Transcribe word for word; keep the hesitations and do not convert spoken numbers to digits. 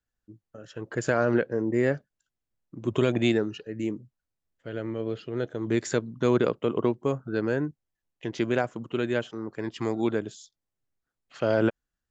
عشان كأس العالم للأندية بطولة جديدة مش قديمة. فلما برشلونة كان بيكسب دوري أبطال أوروبا زمان، كانش بيلعب في البطولة دي عشان ما كانتش موجودة لسه. فلا